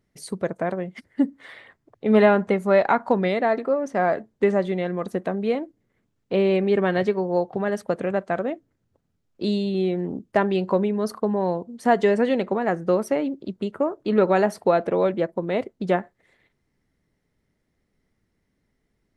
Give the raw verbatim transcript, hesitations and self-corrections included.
súper tarde. Y me levanté, fue a comer algo, o sea, desayuné, almorcé también. Eh, mi hermana llegó como a las cuatro de la tarde y mm, también comimos como, o sea, yo desayuné como a las doce y, y pico y luego a las cuatro volví a comer y ya.